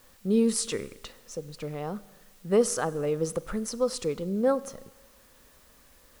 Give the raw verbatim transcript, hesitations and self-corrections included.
New Street, said Mister Hale. This, I believe, is the principal street in Milton.